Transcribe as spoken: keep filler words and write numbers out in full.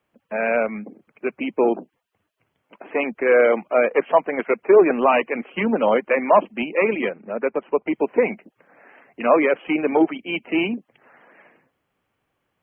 um, the people think um, uh, if something is reptilian-like and humanoid, they must be alien. Now, that, that's what people think. You know, you have seen the movie E T